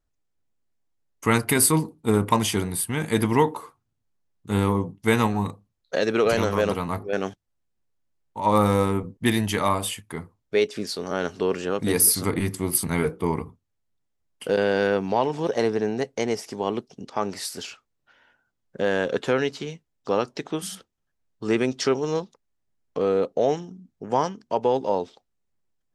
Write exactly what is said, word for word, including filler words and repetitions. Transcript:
Frank Castle e, Punisher'ın ismi. Eddie Brock e, Venom'u Eddie Brock aynen Venom. canlandıran ak- Venom. a- birinci A şıkkı. Wade Wilson aynen doğru cevap Wade Yes, Wilson. Wade Wilson, evet, doğru. Ee, Marvel evreninde en eski varlık hangisidir? Ee, Eternity, Galacticus, Living Tribunal, e, On, One, Above All.